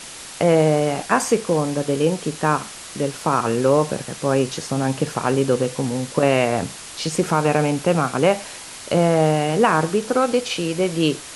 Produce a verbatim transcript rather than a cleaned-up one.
Ehm, a seconda dell'entità del fallo, perché poi ci sono anche falli dove comunque ci si fa veramente male, ehm, l'arbitro decide di